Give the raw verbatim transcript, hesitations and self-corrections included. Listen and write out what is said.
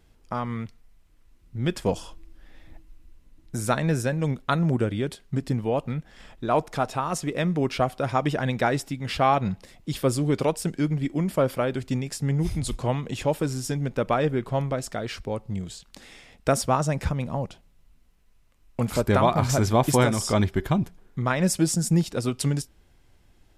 am Mittwoch seine Sendung anmoderiert mit den Worten: Laut Katars W M-Botschafter habe ich einen geistigen Schaden. Ich versuche trotzdem irgendwie unfallfrei durch die nächsten Minuten zu kommen. Ich hoffe, Sie sind mit dabei. Willkommen bei Sky Sport News. Das war sein Coming-out. Und verdammt, ach, der war, ach, das war vorher noch gar nicht bekannt. Meines Wissens nicht. Also zumindest